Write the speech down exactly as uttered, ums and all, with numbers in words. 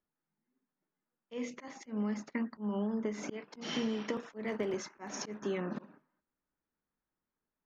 Estas se muestran como un desierto infinito fuera del espacio-tiempo.